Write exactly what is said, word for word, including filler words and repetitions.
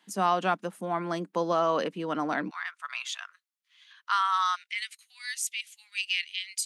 So I'll drop the form link below if you want to learn more information. Um, and of course, before we get into